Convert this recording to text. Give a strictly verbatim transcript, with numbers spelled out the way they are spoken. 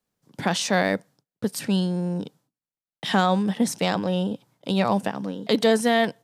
pressure between him and his family and your own family. It doesn't